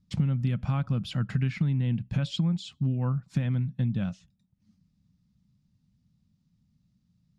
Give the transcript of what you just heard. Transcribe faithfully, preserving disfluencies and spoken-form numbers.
of the apocalypse are traditionally named pestilence, war, famine, and death.